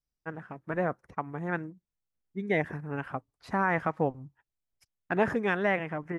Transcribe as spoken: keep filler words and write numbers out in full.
นั่นแหละครับไม่ได้แบบทำมาให้มันยิ่งใหญ่ขนาดนั้นนะครับใช่ครับผมอันนั้นคืองานแรกนะครับพี่